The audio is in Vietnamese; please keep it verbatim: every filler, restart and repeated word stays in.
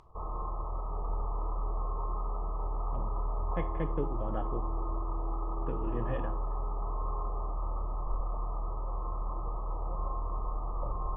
Khách khách tự vào đặt luôn, tự liên hệ đặt.